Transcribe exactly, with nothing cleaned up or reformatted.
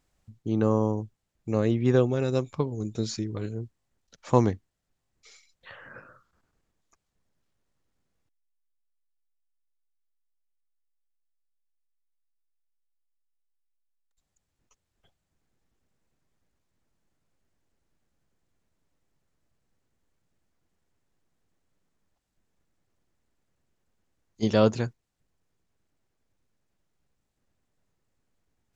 y no, no hay vida humana tampoco, entonces igual fome. Y la otra,